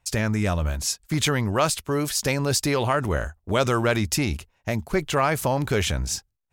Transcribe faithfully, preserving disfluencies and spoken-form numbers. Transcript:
stand the elements, featuring rust-proof stainless steel hardware, weather-ready teak, and quick-dry foam cushions.